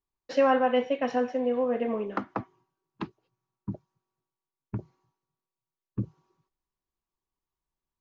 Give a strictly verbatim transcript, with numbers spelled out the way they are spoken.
Joseba Alvarerezek azaltzen digu bere muina.